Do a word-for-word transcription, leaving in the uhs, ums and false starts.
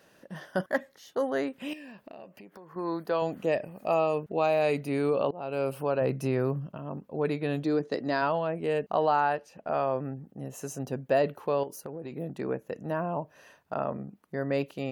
Actually, uh, people who don't get uh, why I do a lot of what I do. Um, what are you going to do with it now? I get a lot. Um, this isn't a bed quilt, so what are you going to do with it now? Um, you're making